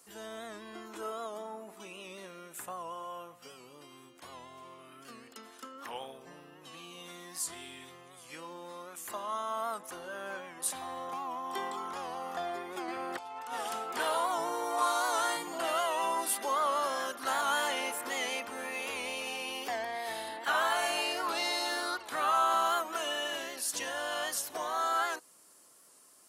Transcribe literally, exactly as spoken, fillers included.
Even though we're far apart, home is in your Father's heart. No one knows what life may bring. I will promise just one